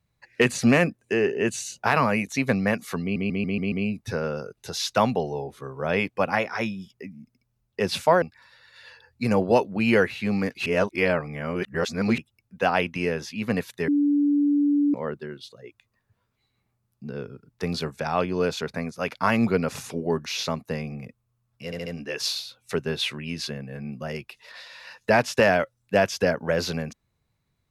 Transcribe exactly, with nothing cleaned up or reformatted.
It's meant, it's, I don't know, it's even meant for me, me, me, me, me, me to, to stumble over, right? But I, I, as far as, you know, what we are human, yeah, yeah, you know, and then we, the idea is even if there, or there's like, the things are valueless or things like, I'm going to forge something in, in this for this reason. And like, that's that, that's that resonance